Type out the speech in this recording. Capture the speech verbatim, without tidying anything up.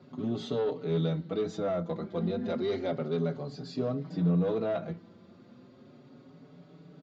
Incluso eh, la empresa correspondiente arriesga a perder la concesión si no logra